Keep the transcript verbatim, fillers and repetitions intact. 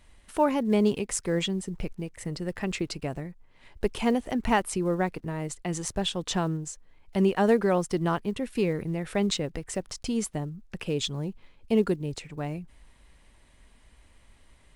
Four had many excursions and picnics into the country together, but Kenneth and Patsy were recognized as especial chums, and the other girls did not interfere in their friendship except to tease them, occasionally, in a good-natured way.